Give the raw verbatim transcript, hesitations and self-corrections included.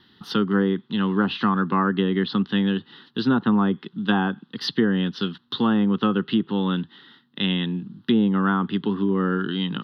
so great, you know, restaurant or bar gig or something. There's there's nothing like that experience of playing with other people and and being around people who are, you know,